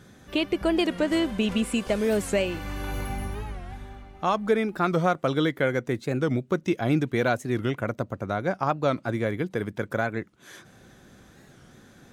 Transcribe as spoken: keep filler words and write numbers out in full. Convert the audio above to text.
கேட்டுக்கொண்டிருப்பது பிபிசி தமிழோசை. ஆப்கானின் காந்தஹார் பல்கலைக்கழகத்தைச் சேர்ந்த முப்பத்தி ஐந்து பேராசிரியர்கள் கடத்தப்பட்டதாக ஆப்கான் அதிகாரிகள் தெரிவித்திருக்கிறார்கள்.